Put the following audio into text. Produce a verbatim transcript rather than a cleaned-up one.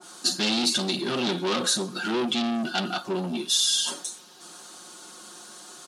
is based on the earlier works of Herodotus and Apollonius.